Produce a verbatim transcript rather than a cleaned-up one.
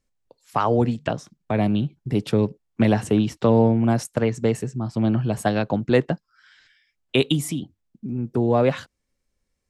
favoritas para mí. De hecho, me las he visto unas tres veces más o menos la saga completa. Eh, y sí, mm, tú habías